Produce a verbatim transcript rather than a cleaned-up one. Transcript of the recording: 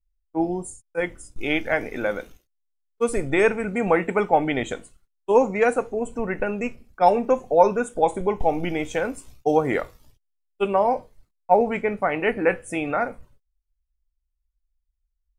two, six, eight and eleven. So see, there will be multiple combinations. So we are supposed to return the count of all these possible combinations over here. So now how we can find it? Let's see in our